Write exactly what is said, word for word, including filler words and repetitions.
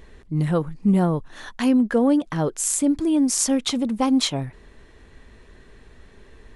No, no, I am going out simply in search of adventure.